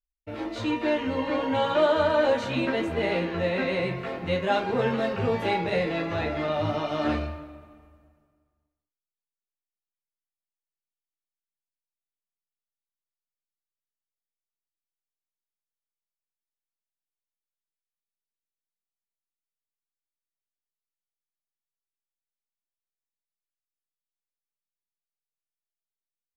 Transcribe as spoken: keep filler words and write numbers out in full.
Și pe lună și pe stele, de dragul mândruței mele mai mari.